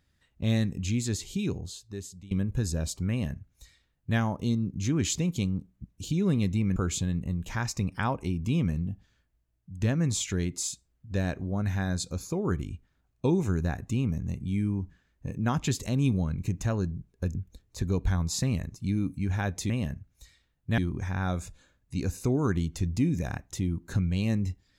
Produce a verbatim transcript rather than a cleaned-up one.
And Jesus heals this demon-possessed man. Now, in Jewish thinking, healing a demon person and, and casting out a demon demonstrates that one has authority over that demon, that you, not just anyone could tell it to go pound sand. You, you had to man. Now you have the authority to do that, to command